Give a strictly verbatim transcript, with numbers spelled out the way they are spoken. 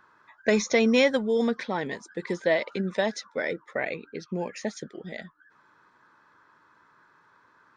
They stay near the warmer climates because their invertebrate prey is more accessible here.